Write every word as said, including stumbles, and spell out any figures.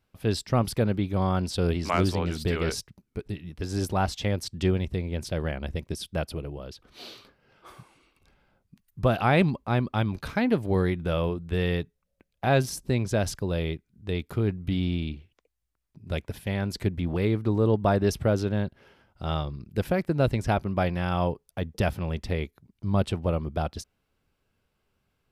office. Trump's going to be gone, so he's Might losing well his biggest. But this is his last chance to do anything against Iran. I think this that's what it was. But I'm I'm I'm kind of worried though that as things escalate, they could be like the fans could be waved a little by this president. Um, the fact that nothing's happened by now, I definitely take much of what I'm about to say